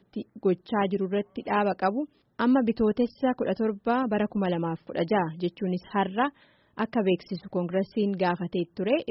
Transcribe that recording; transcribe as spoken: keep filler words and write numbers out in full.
gochaa jiru irratti dhaaba qabu amma bitootessa kudha torba bara kuma lamaaf kudha jaha jechuunis har'a akka beeksisu koongiresiin gaafatee ture.